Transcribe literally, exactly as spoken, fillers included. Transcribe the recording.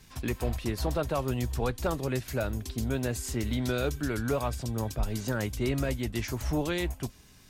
Les pompiers sont intervenus pour éteindre les flammes qui menaçaient l'immeuble. Le rassemblement parisien a été émaillé d'échauffourées, tout